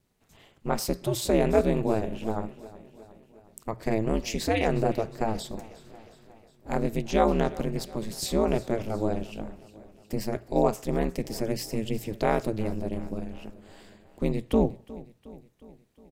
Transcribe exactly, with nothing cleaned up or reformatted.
Ma se tu sei andato in guerra, ok, non ci sei andato a caso, avevi già una predisposizione per la guerra, ti sa- o altrimenti ti saresti rifiutato di andare in guerra. Quindi tu